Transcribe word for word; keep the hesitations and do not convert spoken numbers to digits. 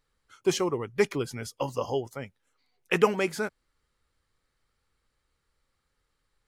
to show the ridiculousness of the whole thing. It don't make sense.